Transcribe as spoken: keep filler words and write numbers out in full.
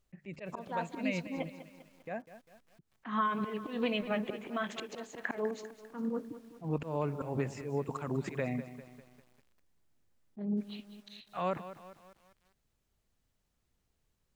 Teacher से और तो क्लास बनती में नहीं इसमें क्या? हाँ बिल्कुल भी नहीं बनती थी मास्टर टीचर से खड़ूस हम लोग। वो तो ऑल ऑब्वियस वो तो खड़ूस ही रहेंगे। हम्म, और